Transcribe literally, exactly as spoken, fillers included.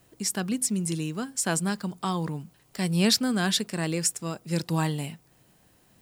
из таблицы Менделеева со знаком аурум. Конечно, наше королевство виртуальное.